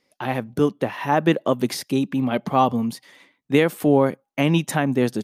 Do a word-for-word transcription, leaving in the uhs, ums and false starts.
I have built the habit of escaping my problems. Therefore, anytime there's a